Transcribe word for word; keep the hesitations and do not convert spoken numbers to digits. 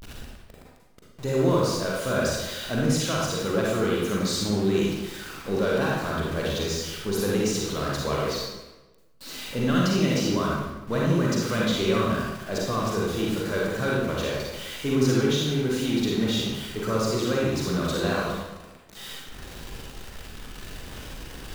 There was, at first, a mistrust of the referee from a small league, although that kind of prejudice was the least of Klein's worries. In nineteen eighty-one, when he went to French Guiana as part of the FIFA Coca-Cola project, he was originally refused admission because Israelis were not allowed.